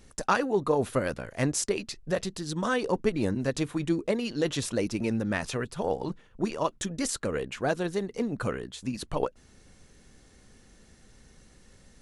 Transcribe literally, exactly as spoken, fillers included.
I will go further and state that it is my opinion that if we do any legislating in the matter at all, we ought to discourage rather than encourage these poets.